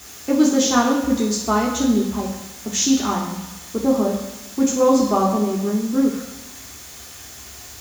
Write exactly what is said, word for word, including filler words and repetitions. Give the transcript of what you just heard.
It was the shadow produced by a chimney pipe of sheet iron with a hood, which rose above a neighbouring roof.